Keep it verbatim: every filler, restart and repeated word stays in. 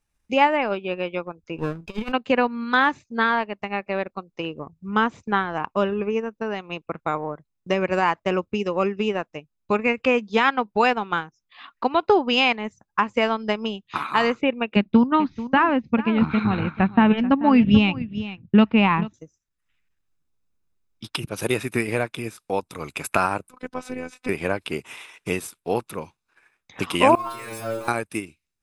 Día de hoy llegué yo contigo. que Yo no quiero más nada que tenga que ver contigo. Más nada. Olvídate de mí, por favor. De verdad, te lo pido, olvídate. Porque es que ya no puedo más. ¿Cómo tú vienes hacia donde mí a decirme que tú no sabes por qué yo estoy molesta, sabiendo muy bien lo que haces? ¿Y qué pasaría si te dijera que es otro el que está harto? ¿Qué pasaría si te dijera que es otro el que ya no quiere saber nada de ti?